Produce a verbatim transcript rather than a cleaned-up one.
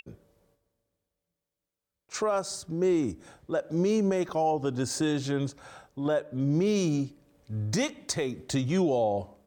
Trust me. Let me make all the decisions. Let me dictate to you all